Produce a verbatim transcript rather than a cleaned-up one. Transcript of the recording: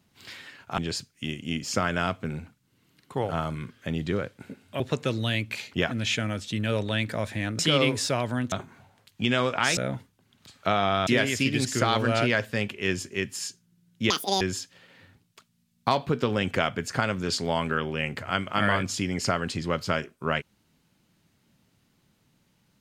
Um, just you, you sign up and cool, um, and you do it. I'll put the link yeah. in the show notes. Do you know the link offhand? So, Seeding Sovereignty. Uh, you know, I so, uh, yeah, Seeding Sovereignty. That. I think is it's yes it is. I'll put the link up. It's kind of this longer link. I'm I'm right. on Seeding Sovereignty's website right.